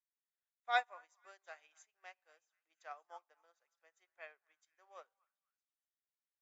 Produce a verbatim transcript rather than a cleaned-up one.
Five of his birds are hissing macaws, which are among the most expensive parrot breeds in the world.